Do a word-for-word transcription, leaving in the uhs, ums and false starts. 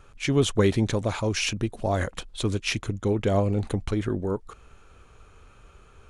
She was waiting till the house should be quiet, so that she could go down and complete her work.